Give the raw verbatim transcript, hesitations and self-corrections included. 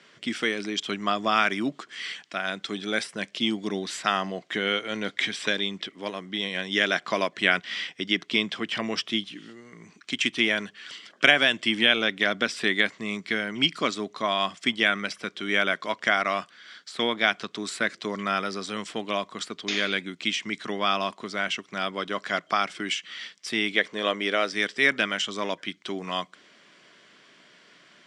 kifejezést, hogy már várjuk, tehát hogy lesznek kiugró számok önök szerint valamilyen jelek alapján. Egyébként, hogyha most így kicsit ilyen preventív jelleggel beszélgetnénk, mik azok a figyelmeztető jelek, akár a szolgáltató szektornál, ez az önfoglalkoztató jellegű kis mikrovállalkozásoknál, vagy akár párfős cégeknél, amire azért érdemes az alapítónak